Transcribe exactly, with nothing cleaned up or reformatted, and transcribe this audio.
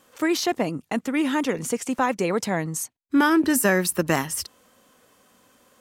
free shipping, and three hundred sixty-five day returns. Mom deserves the best.